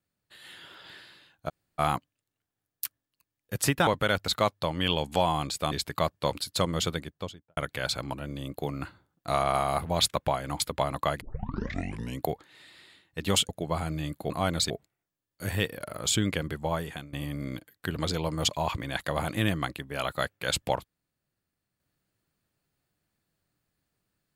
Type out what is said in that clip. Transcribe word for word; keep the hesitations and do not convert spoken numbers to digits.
Ää, et sitä voi periaatteessa katsoa milloin vaan, sitä on siisti katsoa, mutta sit se on myös jotenkin tosi tärkeä semmoinen niin kuin, ää, vastapaino, vastapaino kaikille. Niin kuin, että jos joku vähän niin kuin aina he, synkempi vaihe, niin kyllä mä silloin myös ahmin ehkä vähän enemmänkin vielä kaikkea sporttia.